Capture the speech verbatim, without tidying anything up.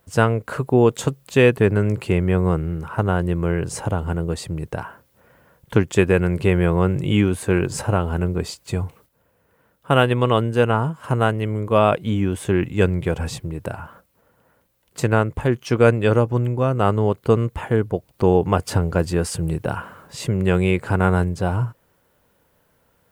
가장 크고 첫째 되는 계명은 하나님을 사랑하는 것입니다. 둘째 되는 계명은 이웃을 사랑하는 것이죠. 하나님은 언제나 하나님과 이웃을 연결하십니다. 지난 팔 주간 여러분과 나누었던 팔복도 마찬가지였습니다. 심령이 가난한 자,